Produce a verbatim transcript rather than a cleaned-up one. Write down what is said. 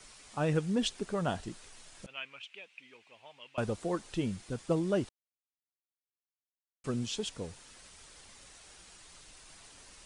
I have missed the Carnatic, and I must get to Yokohama by the fourteenth at the latest. Francisco.